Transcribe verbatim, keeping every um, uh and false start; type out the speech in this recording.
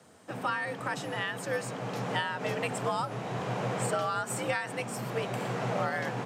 The fire question and answers, uh, maybe next vlog. So I'll see you guys next week or